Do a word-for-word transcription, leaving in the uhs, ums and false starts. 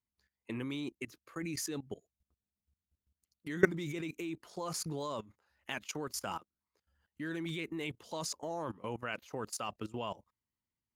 And to me, it's pretty simple. You're going to be getting a plus glove at shortstop. You're going to be getting a plus arm over at shortstop as well.